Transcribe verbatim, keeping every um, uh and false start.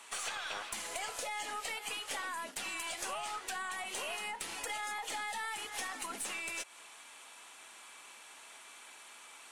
Eu quero ver quem tá aqui no baile pra dar aí pra curtir.